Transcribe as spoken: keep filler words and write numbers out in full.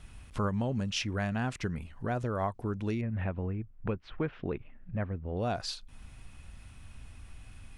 For a moment she ran after me, rather awkwardly and heavily, but swiftly, nevertheless.